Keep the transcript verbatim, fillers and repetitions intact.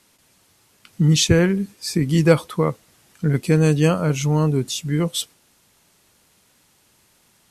Michel, c'est Guy Dartois, le Canadien adjoint de Tiburce.